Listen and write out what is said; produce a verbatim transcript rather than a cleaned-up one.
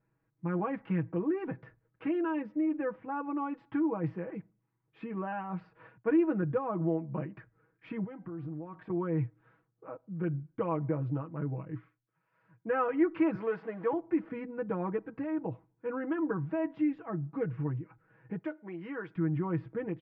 My wife can't believe it. Canines need their flavonoids too, I say. She laughs, but even the dog won't bite. She whimpers and walks away. Uh, the dog does, not my wife. Now, you kids listening, don't be feeding the dog at the table. And remember, veggies are good for you. It took me years to enjoy spinach